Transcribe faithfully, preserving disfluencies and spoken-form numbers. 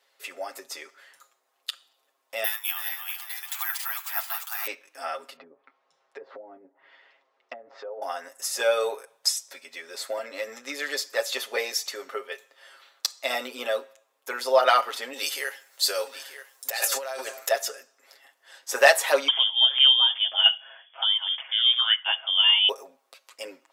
if you wanted to. And, you know, we could do the Twitter thread, we have not played, uh, we could do this one, and so on. So, we could do this one, and these are just, that's just ways to improve it. And, you know, there's a lot of opportunity here. So, that's what I would, that's a, so that's how you, in